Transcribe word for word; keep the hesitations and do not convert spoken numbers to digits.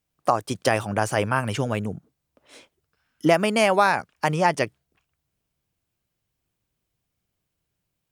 ต่อจิตใจของดาไซมากในช่วงวัยหนุ่มและไม่แน่ว่าอันนี้อาจจะ